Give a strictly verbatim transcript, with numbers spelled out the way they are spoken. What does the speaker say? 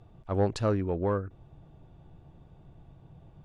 I won't tell you a word.